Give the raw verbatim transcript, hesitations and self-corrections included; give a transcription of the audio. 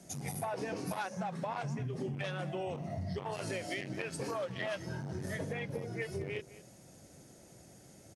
e fazendo parte da base do governador João Azevedo, desse projeto que tem contribuído